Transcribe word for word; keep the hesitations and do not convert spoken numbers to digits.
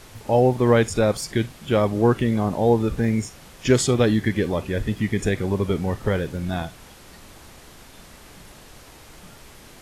all of the right steps. Good job working on all of the things just so that you could get lucky. I think you can take a little bit more credit than that.